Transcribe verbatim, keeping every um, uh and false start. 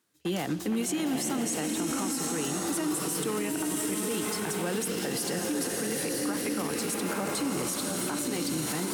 p m, the Museum of Somerset on Castle Green presents the story of Alfred Leet. As well as the poster, he was a prolific graphic artist and cartoonist, a fascinating event